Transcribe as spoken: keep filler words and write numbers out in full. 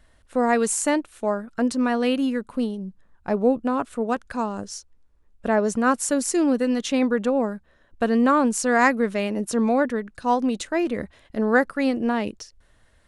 For I was sent for unto my lady your queen, I wot not for what cause. But I was not so soon within the chamber door, but anon Sir Agravaine and Sir Mordred called me traitor and recreant knight.